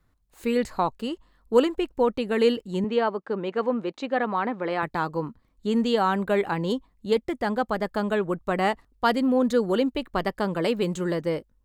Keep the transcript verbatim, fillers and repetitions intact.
Field hockey Olympic போட்டிகளில் இந்தியாவுக்கு மிகவும் வெற்றிகரமான விளையாட்டாகும். இந்திய ஆண்கள் அணி எட்டு தங்கப் பதக்கங்கள் உட்பட பதின்மூன்று ஒலிம்பிக் பதக்கங்களை வென்றுள்ளது.